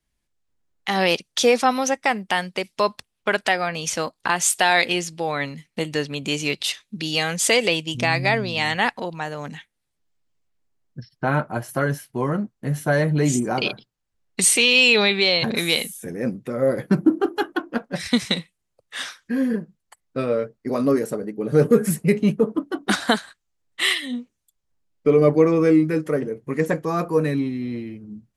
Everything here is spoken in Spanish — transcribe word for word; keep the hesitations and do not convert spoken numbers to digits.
A ver, ¿qué famosa cantante pop protagonizó A Star is Born del dos mil dieciocho? ¿Beyoncé, Lady Gaga, Mm, Rihanna o Madonna? Está A Star is Born. Esa es Lady Sí, Gaga. sí, muy bien, muy bien. Excelente. Ah, igual no vi esa película, debo decirlo. Solo me acuerdo del, del tráiler. Porque se actuaba con el.